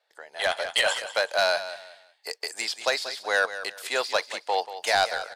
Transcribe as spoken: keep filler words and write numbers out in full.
right now. Yeah, but, yeah, yeah. but uh, it, it, these places where it feels like people gather